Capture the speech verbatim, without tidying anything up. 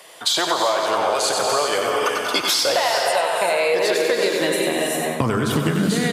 Supervisor Melissa Caprillion keeps saying that's okay. There's forgiveness. Oh, there is forgiveness?